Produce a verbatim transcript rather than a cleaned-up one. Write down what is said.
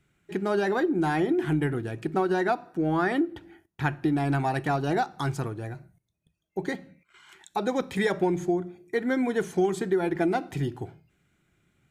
कितना हो जाएगा भाई, नाइन हंड्रेड हो जाएगा। कितना हो जाएगा, पॉइंट थर्टी नाइन हमारा क्या हो जाएगा, आंसर हो जाएगा। ओके, अब देखो थ्री अपॉन फोर, इट में मुझे फोर से डिवाइड करना थ्री को।